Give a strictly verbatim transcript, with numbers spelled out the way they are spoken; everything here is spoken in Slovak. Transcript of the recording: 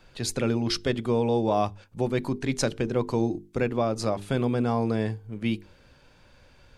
Te strelil už päť gólov a vo veku tridsaťpäť rokov predvádza fenomenálne výkony.